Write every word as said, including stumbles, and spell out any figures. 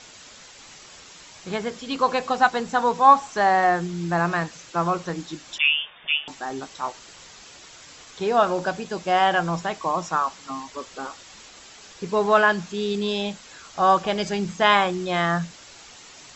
Perché se ti dico che cosa pensavo fosse, veramente stavolta dici bella, ciao. Che io avevo capito che erano, sai cosa? No, vabbè. Tipo volantini o che ne so, insegne.